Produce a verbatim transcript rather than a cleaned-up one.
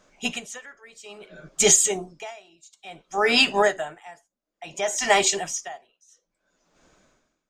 He considered reaching disengaged and free rhythm as a destination of studies.